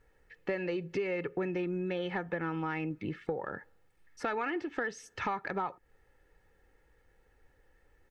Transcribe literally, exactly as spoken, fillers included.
than they did when they may have been online before. So I wanted to first talk about